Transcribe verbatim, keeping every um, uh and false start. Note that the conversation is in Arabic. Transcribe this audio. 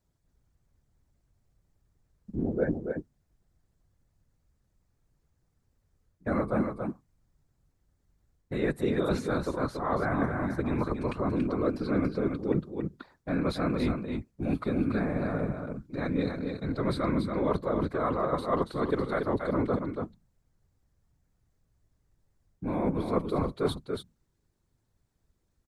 يا رضا، هي تيجي بس هتبقى صعبة، يعني احنا محتاجين نخطط لها من دلوقتي زي ما انت بتقول. يعني مثلا ايه ممكن آه، يعني يعني انت مثلا مثلا دورت قبل كده على اسعار التذاكر بتاعتها والكلام ده. ما هو بالظبط، اه تست تست